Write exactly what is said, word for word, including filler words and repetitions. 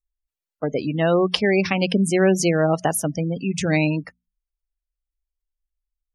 or that you know carry Heineken zero zero if that's something that you drink.